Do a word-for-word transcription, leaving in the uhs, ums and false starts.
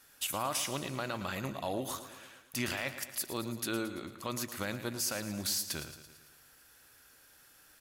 Ich war schon in meiner Meinung auch direkt und äh, konsequent, wenn es sein musste.